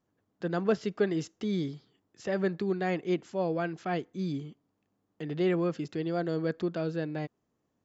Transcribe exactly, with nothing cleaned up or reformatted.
the number sequence is T seven two nine eight four one five E and the date of birth is twenty one November two thousand and nine